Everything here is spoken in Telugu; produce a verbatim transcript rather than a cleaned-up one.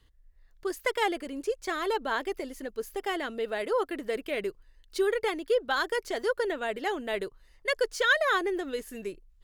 పుస్తకాల గురించి చాలా బాగా తెలిసిన పుస్తకాలు అమ్మేవాడు ఒకడు దొరికాడు. చూడటానికి బాగా చదువుకున్నవాడిలా ఉన్నాడు. నాకు చాలా ఆనందం వేసింది.